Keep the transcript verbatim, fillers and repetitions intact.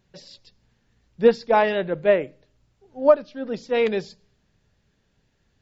this guy in a debate. What it's really saying is,